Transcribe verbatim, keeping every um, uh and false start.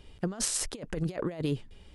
I must skip and get ready.